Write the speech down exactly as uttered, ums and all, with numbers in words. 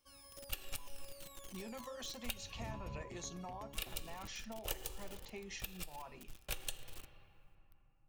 Universities Canada is not a national accreditation body.